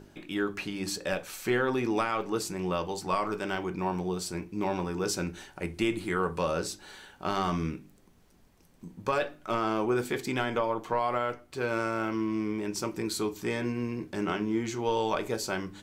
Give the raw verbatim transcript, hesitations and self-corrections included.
earpiece at fairly loud listening levels, louder than I would normal listen, normally listen. I did hear a buzz. Um, but uh, with a fifty-nine dollar product um, and something so thin and unusual, I guess I'm